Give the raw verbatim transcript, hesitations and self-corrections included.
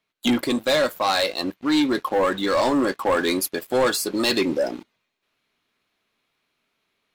You can verify and re-record your own recordings before submitting them.